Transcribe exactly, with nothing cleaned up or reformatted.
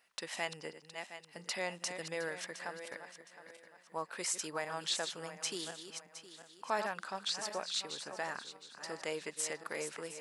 defended, and turned to the mirror for comfort, while Christy went on shoveling tea, quite unconscious what she was about, till David said gravely,